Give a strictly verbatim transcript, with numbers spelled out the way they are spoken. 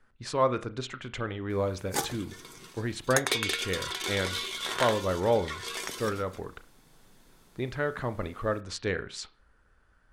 He saw that the district attorney realized that too, for he sprang from his chair and, followed by Rawlins, started upward. The entire company crowded the stairs.